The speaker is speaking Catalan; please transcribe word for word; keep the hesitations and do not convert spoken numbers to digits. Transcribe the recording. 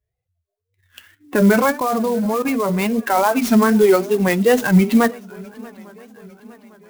També recordo molt vivament que l'avi se m'enduia els diumenges a mig matí.